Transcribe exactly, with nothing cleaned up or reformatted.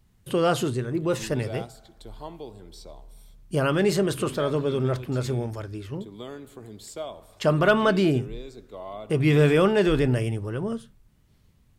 Στο δάσος δηλαδή που φαίνεται, για να μην είσαι μες στο στρατόπεδο να έρθουν να σε βομβαρδίσουν, και αν πράγματι επιβεβαιώνεται ότι να γίνει πόλεμος,